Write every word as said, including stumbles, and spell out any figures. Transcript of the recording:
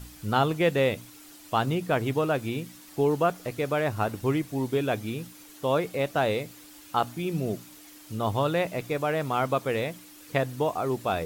নালগে দে পানী কাঢ়িব লাগি কৰবাত একেবাৰে হাত ভৰি পূৰ্বে লাগি তই এটায়ে আপি মোক নহলে একেবাৰে মাৰ বাপেৰে খেদব আৰু পাই